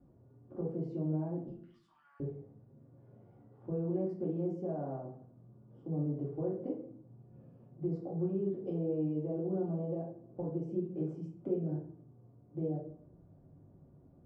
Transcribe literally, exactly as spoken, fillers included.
profesional y personal. Fue una experiencia sumamente fuerte, descubrir eh, de alguna manera, por decir, el sistema de